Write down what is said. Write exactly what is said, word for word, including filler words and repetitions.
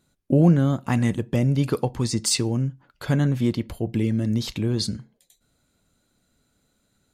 Ohne eine lebendige Opposition können wir die Probleme nicht lösen.